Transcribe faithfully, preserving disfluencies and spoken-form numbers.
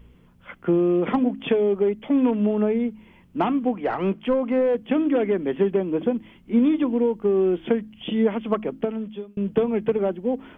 그 한국 측의 통로문의 남북 양쪽에 정교하게 매설된 것은 인위적으로 그 설치할 수밖에 없다는 점 등을 들어가지고